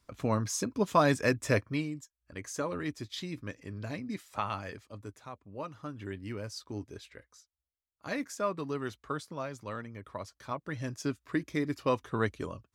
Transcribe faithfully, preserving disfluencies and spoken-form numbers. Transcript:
platform simplifies EdTech needs and accelerates achievement in ninety-five of the top one hundred U S school districts. iExcel delivers personalized learning across a comprehensive pre-K through twelve curriculum